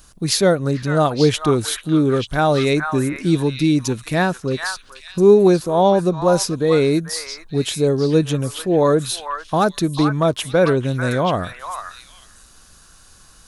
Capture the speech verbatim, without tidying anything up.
We certainly do not wish to exclude or palliate the evil deeds of Catholics, who, with all the blessed aids which their religion affords, ought to be much better than they are.